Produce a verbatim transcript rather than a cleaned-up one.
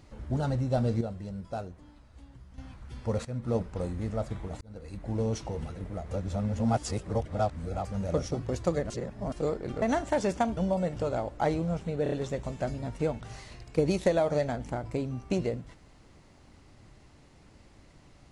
Una medida medioambiental, por ejemplo, prohibir la circulación de vehículos con matrícula o más. Por supuesto que no. Las ordenanzas están en un momento dado. Hay unos niveles de contaminación que dice la ordenanza que impiden